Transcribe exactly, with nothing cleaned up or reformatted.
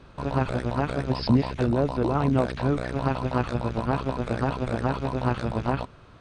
Sniff the love the line of coke.